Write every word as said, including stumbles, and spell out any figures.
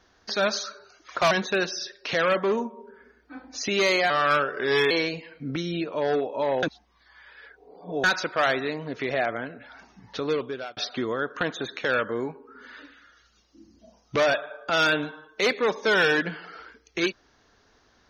Corinthus caribou, C A R A B O O. Not surprising if you haven't. It's a little bit obscure. Princess caribou. But on April third, eighteen